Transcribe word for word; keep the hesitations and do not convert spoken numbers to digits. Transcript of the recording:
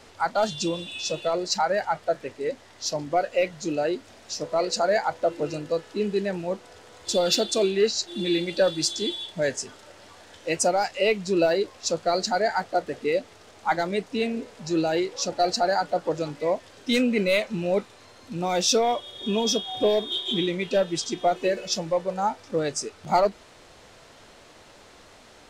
আঠাশ জুন সকাল সাড়ে আটটা থেকে সোমবার এক জুলাই সকাল সাড়ে আটটা পর্যন্ত তিন দিনে মোট ছয়শো চল্লিশ মিলিমিটার বৃষ্টি হয়েছে। এছাড়া এক জুলাই সকাল সাড়ে আটটা থেকে আগামী তিন জুলাই সকাল সাড়ে আটটা পর্যন্ত তিন দিনে মোট নয়শো উনসত্তর মিলিমিটার বৃষ্টিপাতের সম্ভাবনা রয়েছে। ভারত